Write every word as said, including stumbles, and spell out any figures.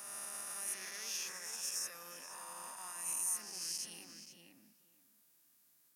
episode on